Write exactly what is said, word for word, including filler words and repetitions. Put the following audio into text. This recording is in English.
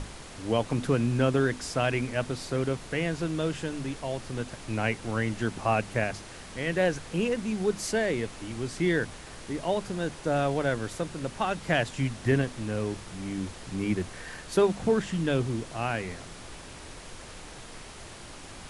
Welcome to another exciting episode of Fans in Motion, the Ultimate Night Ranger podcast. And as Andy would say if he was here, the ultimate, uh, whatever, something, the podcast you didn't know you needed. So, of course, you know who I am.